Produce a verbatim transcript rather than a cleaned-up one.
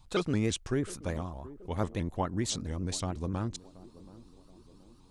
certainly is proof that they are, or have been quite recently, on this side of the mountain.